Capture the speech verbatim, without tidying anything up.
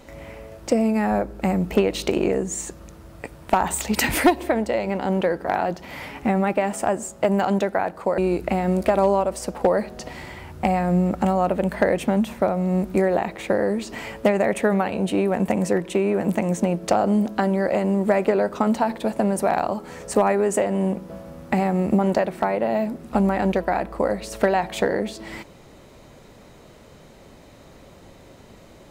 Doing a um, PhD is vastly different from doing an undergrad. Um, I guess as in the undergrad course you um, get a lot of support um, and a lot of encouragement from your lecturers. They're there to remind you when things are due and things need done, and you're in regular contact with them as well. So I was in um, Monday to Friday on my undergrad course for lectures.